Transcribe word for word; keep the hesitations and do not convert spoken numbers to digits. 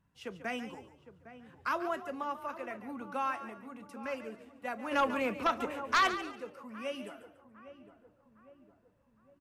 Shebangle. I want the motherfucker that grew the garden, that grew the tomatoes, that went over there and plucked it. I need the creator.